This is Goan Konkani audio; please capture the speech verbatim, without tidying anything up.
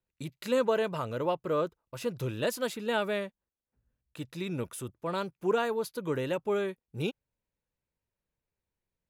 इतलें बरें भांगर वापरत अशें धल्लेंच नाशिल्लें हावें. कितली नकसूदपणान पुराय वस्त घडयल्या पळय, न्ही.